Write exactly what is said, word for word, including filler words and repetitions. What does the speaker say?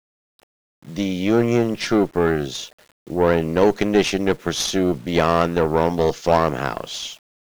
The Union troopers were in no condition to pursue beyond the Rumble farmhouse.